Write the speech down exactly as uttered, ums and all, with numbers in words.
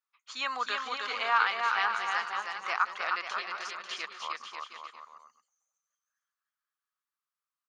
Hier moderierte er eine Fernsehsendung, in der aktuelle Themen diskutiert wurden.